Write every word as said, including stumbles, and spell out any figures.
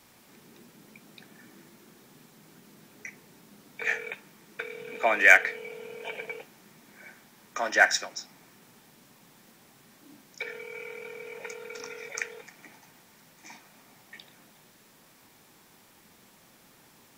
Calling Jack. Calling Jack's Films.